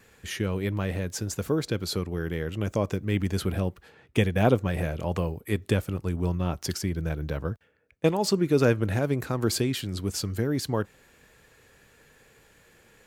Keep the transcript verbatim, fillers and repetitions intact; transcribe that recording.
show in my head since the first episode where it aired, and I thought that maybe this would help get it out of my head, although it definitely will not succeed in that endeavor. And also because I've been having conversations with some very smart